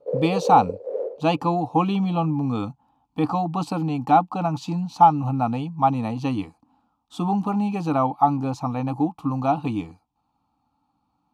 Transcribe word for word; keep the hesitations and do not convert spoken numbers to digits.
बे सान, जायखौ हलि मिलन बुङो, बेखौ बोसोरनि गाब गोनांसिन सान होननानै मानिनाय जायो। सुबुंफोरनि गेजेराव आंगो सानलायनायखौ थुलुंगा होयो।